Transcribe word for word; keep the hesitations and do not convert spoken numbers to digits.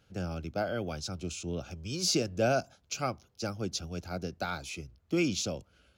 那礼拜二晚上就说了，很明显的 Trump 将会成为他的大选对手。